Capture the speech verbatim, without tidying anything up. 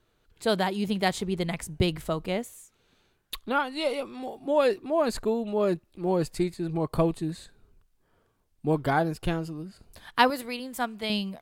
So that you think that should be the next big focus? No, yeah, yeah more, more, more in school, more, more as teachers, more coaches, more guidance counselors. I was reading something